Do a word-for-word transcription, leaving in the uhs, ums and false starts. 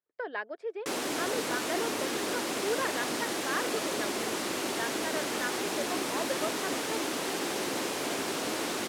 ତ ଲାଗୁଛି ଯେ ଆମେ ବାଙ୍ଗାଲୋର ପର୍ଯ୍ୟନ୍ତ ପୁରା ରାସ୍ତା ପାର ହୋଇ ଯାଉଛୁ। ରାସ୍ତାର ଟ୍ରାଫିକ୍ ଏବଂ ଅବ୍ୟବସ୍ଥା ଭିତରେ